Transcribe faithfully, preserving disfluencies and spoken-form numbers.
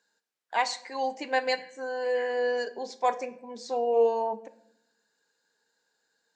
Acho que ultimamente eh, o Sporting começou